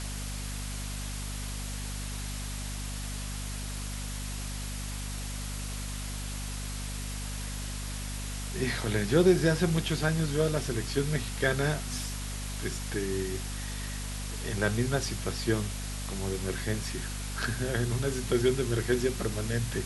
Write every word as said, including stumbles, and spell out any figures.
Híjole, yo desde hace muchos años veo a la selección mexicana este, en la misma situación, como de emergencia, en una situación de emergencia permanente.